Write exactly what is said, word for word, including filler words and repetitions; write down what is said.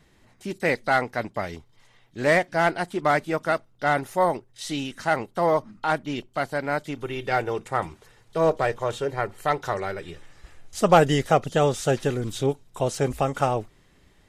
ที่แตกต่างกันไปและการอธิบายเกี่ยวกับการฟ้องสี่ครั้งต่ออดีตประธานาธิบดีโดนัลด์ทรัมป์ต่อไปขอเชิญท่านฟังข่าวรายละเอียดสบายดีครับพระเจ้าใส่เจริญสุขขอเชิญฟังข่าว